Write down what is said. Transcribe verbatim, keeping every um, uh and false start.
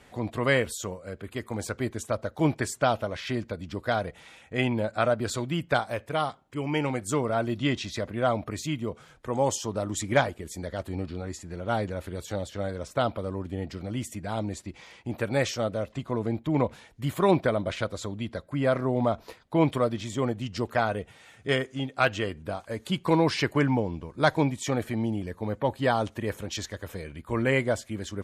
controverso eh, perché, come sapete, è stata contestata la scelta di giocare in Arabia Saudita. Eh, tra più o meno mezz'ora, alle dieci, si aprirà un presidio promosso da Lusigrai, che è il sindacato di noi giornalisti della RAI, della Federazione Nazionale della Stampa, dall'Ordine dei Giornalisti, da Amnesty International, da Articolo ventuno, di fronte all'ambasciata saudita qui a Roma contro la decisione di giocare eh, in, a Jeddah. Eh, chi conosce quel mondo, la condizione femminile, come pochi altri, è Francesca Caferri, collega, scrive su